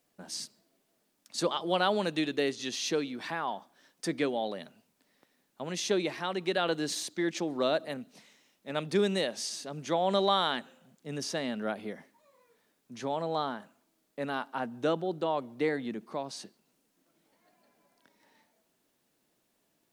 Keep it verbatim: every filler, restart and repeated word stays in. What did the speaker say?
So what I want to do today is just show you how to go all in. I want to show you how to get out of this spiritual rut, and, and I'm doing this. I'm drawing a line in the sand right here. I'm drawing a line, and I, I double dog dare you to cross it.